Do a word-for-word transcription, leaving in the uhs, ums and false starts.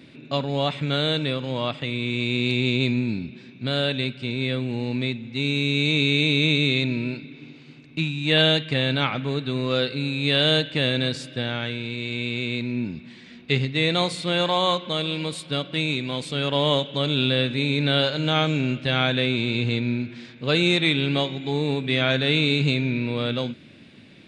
الرحمن الرحيم مالك يوم الدين إياك نعبد وإياك نستعين اهدنا الصراط المستقيم صراط الذين أنعمت عليهم غير المغضوب عليهم ولا